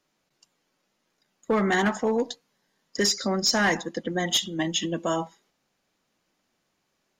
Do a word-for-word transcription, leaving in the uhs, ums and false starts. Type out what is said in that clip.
For a manifold, this coincides with the dimension mentioned above.